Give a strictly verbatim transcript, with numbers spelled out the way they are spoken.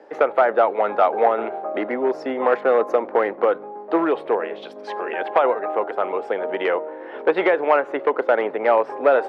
Based on five point one point one, maybe we'll see Marshmallow at some point, but the real story is just the screen. That's probably what we're going to focus on mostly in the video. But if you guys want to see focus on anything else, let us